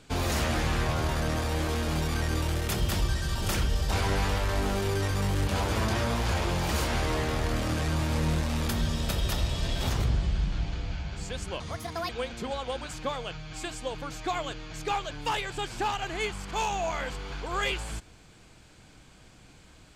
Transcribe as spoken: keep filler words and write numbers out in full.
Sislo, wing two on one with Scarlett. Sislo for Scarlett. Scarlett fires a shot and he scores! Reese